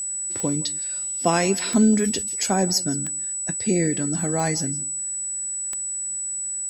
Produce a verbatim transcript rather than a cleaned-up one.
At this point, five hundred tribesmen appeared on the horizon.